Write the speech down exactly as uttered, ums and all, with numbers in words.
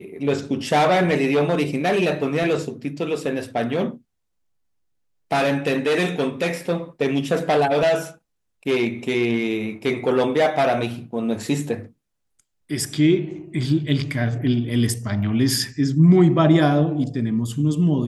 lo escuchaba en el idioma original y le ponía los subtítulos en español para entender el contexto de muchas palabras que, que, que en Colombia para México no existen. Es que el, el, el, el español es, es muy variado y tenemos unos, mod,